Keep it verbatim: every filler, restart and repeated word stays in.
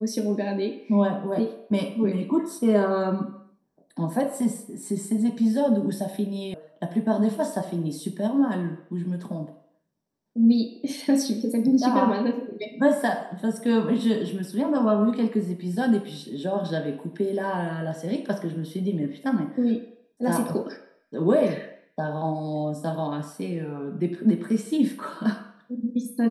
aussi regarder. Ouais, ouais. Et, mais, oui. mais écoute, c'est, euh, en fait, c'est, c'est ces épisodes où ça finit, la plupart des fois, ça finit super mal, où je me trompe. Oui, ça finit super ah. mal. Ouais, ça, parce que je, je me souviens d'avoir vu quelques épisodes et puis genre j'avais coupé là la, la série parce que je me suis dit mais putain mais oui là ça, c'est trop. Ouais, ça rend ça rend assez euh, dép- dépressif quoi. Oui, ça